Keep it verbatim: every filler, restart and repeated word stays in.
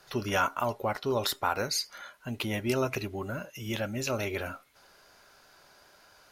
Estudià al quarto dels pares, en què hi havia la tribuna i era més alegre.